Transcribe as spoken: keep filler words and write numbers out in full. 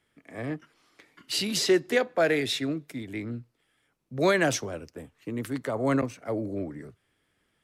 ¿eh? Si se te aparece un killing, buena suerte, significa buenos augurios.